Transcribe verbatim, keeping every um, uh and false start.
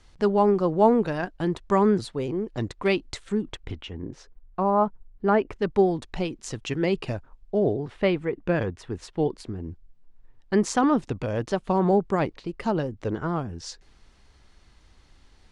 The wonga wonga and bronzewing and great fruit pigeons are, like the bald pates of Jamaica, all favourite birds with sportsmen, and some of the birds are far more brightly coloured than ours.